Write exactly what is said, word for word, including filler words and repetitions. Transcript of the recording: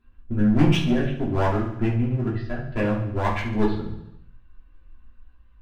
When they reached the edge of the water, they immediately sat down to watch and listen.